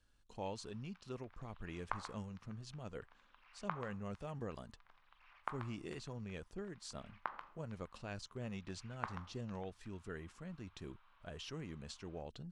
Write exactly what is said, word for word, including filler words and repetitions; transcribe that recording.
calls a neat little property of his own from his mother, somewhere in Northumberland. For he is only a third son, one of a class Granny does not in general feel very friendly to, I assure you, Mister Walton.